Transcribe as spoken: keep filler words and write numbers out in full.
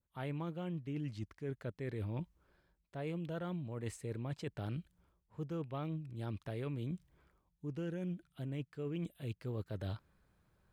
ᱟᱭᱢᱟᱜᱟᱱ ᱰᱤᱞ ᱡᱤᱛᱠᱟᱹᱨ ᱠᱟᱛᱮ ᱨᱮᱦᱚᱸ ᱛᱟᱭᱚᱢ ᱫᱟᱨᱟᱢ ᱢᱚᱬᱮ ᱥᱮᱨᱢᱟ ᱪᱮᱛᱟᱱ ᱦᱩᱫᱟᱹ ᱵᱟᱝ ᱧᱟᱢ ᱛᱟᱭᱚᱢ ᱤᱧ ᱩᱫᱟᱹᱨᱟᱱ ᱟᱹᱱᱟᱹᱭᱠᱟᱹᱣᱤᱧ ᱟᱹᱭᱠᱟᱹᱣ ᱟᱠᱟᱫᱟ ᱾